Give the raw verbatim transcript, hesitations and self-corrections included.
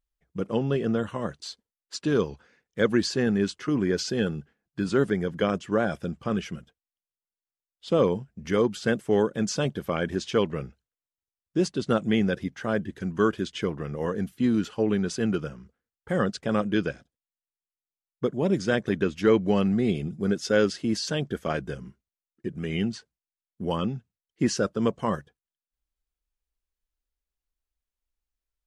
but only in their hearts. Still, every sin is truly a sin, deserving of God's wrath and punishment. So, Job sent for and sanctified his children. This does not mean that he tried to convert his children or infuse holiness into them. Parents cannot do that. But what exactly does Job one mean when it says he sanctified them? It means, one, he set them apart.